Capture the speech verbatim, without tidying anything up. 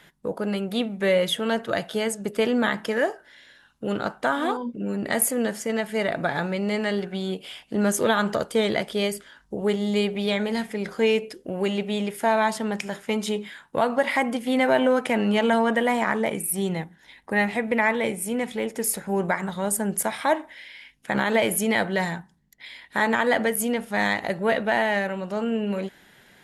وكنا نجيب شنط واكياس بتلمع كده ونقطعها اه. ونقسم نفسنا فرق بقى، مننا اللي بي المسؤول عن تقطيع الأكياس، واللي بيعملها في الخيط، واللي بيلفها بقى عشان ما تلخفنش. وأكبر حد فينا بقى اللي هو كان يلا هو ده اللي هيعلق الزينة. كنا نحب نعلق الزينة في ليلة السحور بقى، احنا خلاص هنتسحر فنعلق الزينة قبلها. هنعلق بقى الزينة في أجواء بقى رمضان.